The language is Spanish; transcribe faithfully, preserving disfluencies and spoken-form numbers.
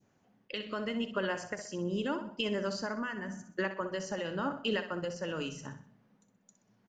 El conde Nicolás Casimiro tiene dos hermanas, la condesa Leonor y la condesa Eloísa.